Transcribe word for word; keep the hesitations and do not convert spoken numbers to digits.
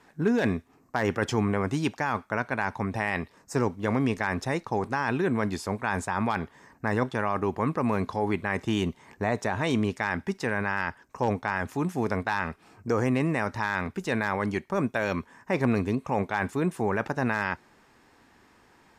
เลื่อนไปประชุมในวันที่ยี่สิบเก้ากรกฎาคมแทนสรุปยังไม่มีการใช้โควต้าเลื่อนวันหยุดสงกรานต์สามวันนายกจะรอดูผลประเมินโควิด สิบเก้า และจะให้มีการพิจารณาโครงการฟื้นฟูต่างๆโดยให้เน้นแนวทางพิจารณาวันหยุดเพิ่มเติมให้คำนึงถึงโครงการฟื้นฟูและพัฒนา